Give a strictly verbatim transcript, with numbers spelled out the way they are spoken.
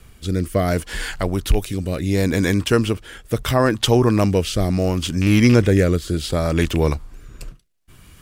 two thousand five, and we're talking about, yeah, and, and in terms of the current total number of Samoans needing a dialysis, uh, Leituala?